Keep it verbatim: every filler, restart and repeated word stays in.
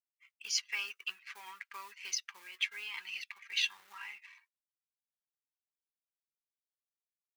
His faith informed both his poetry and his professional life.